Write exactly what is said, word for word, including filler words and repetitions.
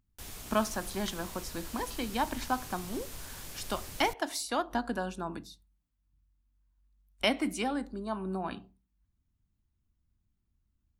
Просто отслеживая ход своих мыслей, я пришла к тому, что это все так и должно быть. Это делает меня мной.